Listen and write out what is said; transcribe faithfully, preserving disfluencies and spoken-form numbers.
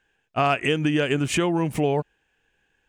uh, in the uh, in the showroom floor.